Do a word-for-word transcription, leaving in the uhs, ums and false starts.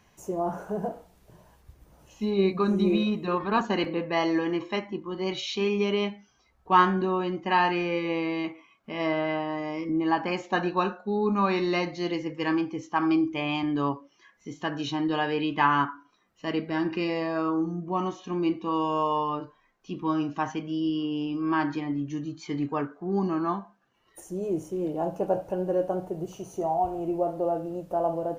Sì, Sì, condivido, però sarebbe bello in effetti poter scegliere quando entrare eh, nella testa di qualcuno e leggere se veramente sta mentendo, se sta dicendo la verità. Sarebbe anche un buono strumento tipo in fase di, immagina, di giudizio di qualcuno, no? sì, sì, anche per prendere tante decisioni riguardo la vita lavorativa